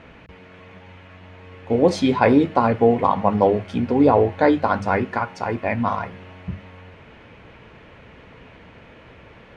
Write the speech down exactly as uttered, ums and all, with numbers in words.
嗰次喺大埔南運路見到有雞蛋仔格仔餅賣